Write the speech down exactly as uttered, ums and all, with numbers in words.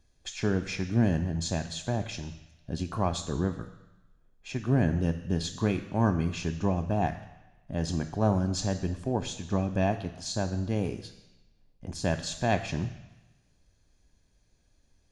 mixture of chagrin and satisfaction as he crossed the river. Chagrin that this great army should draw back, as McClellan's had been forced to draw back at the Seven Days, and satisfaction